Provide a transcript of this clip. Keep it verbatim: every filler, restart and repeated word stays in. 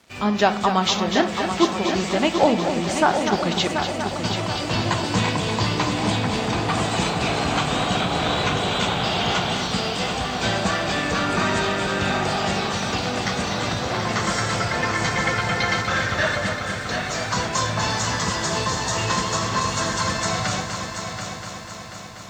Ancak amaçlarının futbol izlemek olmadıysa çok açık.